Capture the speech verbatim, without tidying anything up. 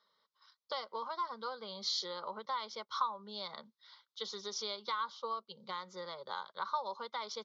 对，我会带很多零食，我会带一些泡面，就是这些压缩饼干之类的，然后我会带一些